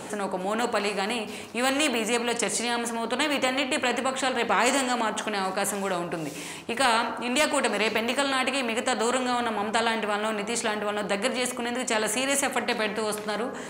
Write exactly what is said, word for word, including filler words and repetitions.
ఒక మోనోపలి కానీ ఇవన్నీ బీజేపీలో చర్చనీయాంశం అవుతున్నాయి. వీటన్నిటిని ప్రతిపక్షాలు రేపు ఆయుధంగా మార్చుకునే అవకాశం కూడా ఉంటుంది. ఇక ఇండియా కూటమి రేపు ఎన్నికల నాటికి మిగతా దూరంగా ఉన్న మమతా లాంటి వాళ్ళను, నితీష్ లాంటి వాళ్ళను దగ్గర చేసుకునేందుకు చాలా సీరియస్ ఎఫర్టే పెడుతూ వస్తున్నారు.